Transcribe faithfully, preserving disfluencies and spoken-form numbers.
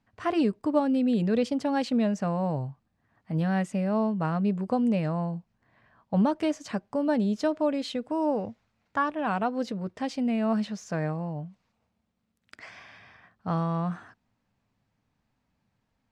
팔이육구 번님이 이 노래 신청하시면서 안녕하세요. 마음이 무겁네요. 엄마께서 자꾸만 잊어버리시고 딸을 알아보지 못하시네요 하셨어요. 어,